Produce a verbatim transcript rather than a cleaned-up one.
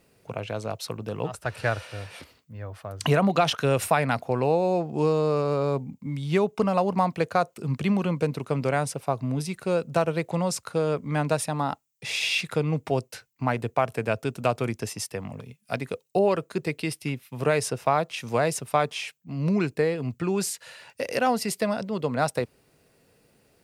încurajează absolut deloc. Asta chiar că e o fază. Eram o gașcă faină acolo. Eu până la urmă am plecat, în primul rând pentru că îmi doream să fac muzică, dar recunosc că mi-am dat seama și că nu pot mai departe de atât datorită sistemului. Adică oricâte chestii vrei să faci, voiai să faci multe în plus, era un sistem, nu domnule, asta e